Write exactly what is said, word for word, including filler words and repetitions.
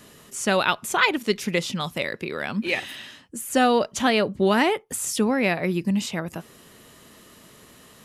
So outside of the traditional therapy room. Yeah. So Talia, what story are you going to share with us?